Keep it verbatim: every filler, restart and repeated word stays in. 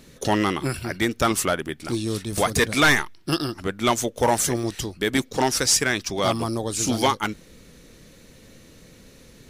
kɔnna a den tan fila de bɛ dilan wa a tɛ dilan yan a bɛ dilan fo kɔrɔnfɛ bɛɛ bɛ kɔrɔnfɛ sira in cogoya souvent